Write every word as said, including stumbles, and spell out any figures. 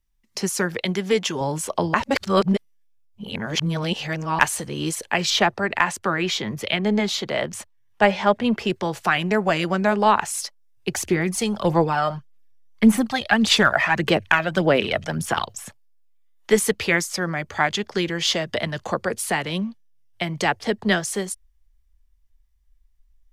to serve individuals nearly hearing capacities. I shepherd aspirations and initiatives by helping people find their way when they're lost, experiencing overwhelm, and simply unsure how to get out of the way of themselves. This appears through my project leadership in the corporate setting and depth hypnosis